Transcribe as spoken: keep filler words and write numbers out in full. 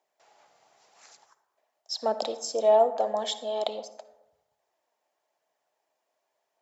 смотреть сериал домашний арест